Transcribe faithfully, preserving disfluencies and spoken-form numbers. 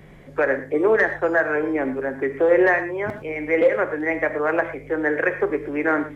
En una sola reunión durante todo el año, en realidad no tendrían que aprobar la gestión del resto que tuvieron